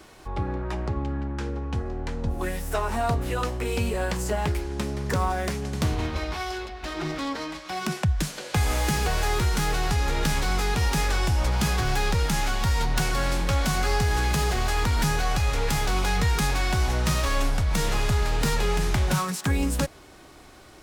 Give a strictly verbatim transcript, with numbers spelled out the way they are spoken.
With our help you'll be a tech guard.